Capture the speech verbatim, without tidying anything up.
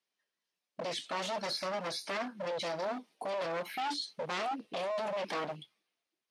Disposa de sala d'estar, menjador, cuina office, bany i un dormitori.